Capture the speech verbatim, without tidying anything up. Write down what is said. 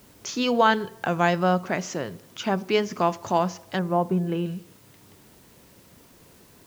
T one Arrival Crescent Champions Golf Course and Robin Lane